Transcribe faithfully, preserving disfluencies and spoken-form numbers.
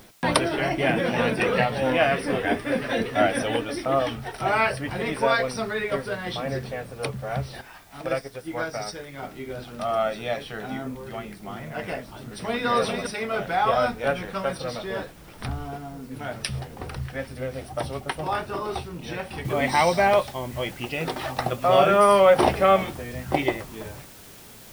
Yeah, yeah, absolutely. All right, so we'll just. Um, All right, so we I need quiet because I'm reading up the nation. Minor chance that it'll crash, but I could just. You guys are setting up. You guys are. Uh, yeah, sure. Do you, um, do you want to use mine? Okay. Twenty dollars for Timo Bauer. Yeah, yeah, no comments just yet. Um, do we have to do anything special with this one? Five dollars from yeah. Jeff. Wait, how about um? Oh wait, P J. The oh no, I've become P J. Yeah.